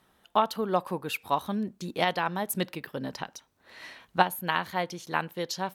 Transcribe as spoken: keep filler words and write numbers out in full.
Ortho Loco gesprochen, die er damals mitgegründet hat. Was nachhaltig Landwirtschaft